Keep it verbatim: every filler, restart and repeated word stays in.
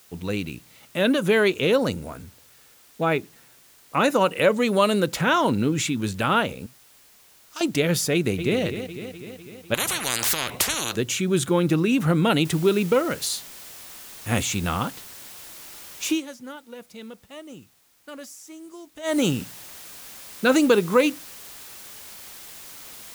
old lady, and a very ailing one. Why, I thought everyone in the town knew she was dying. I dare say they did. But everyone thought, too, that she was going to leave her money to Willie Burris. Has she not? She has not left him a penny. Not a single penny. Nothing but a great